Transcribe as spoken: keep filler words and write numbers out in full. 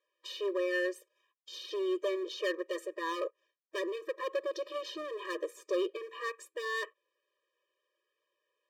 she wears. She then shared with us about funding for public education and how the state impacts that.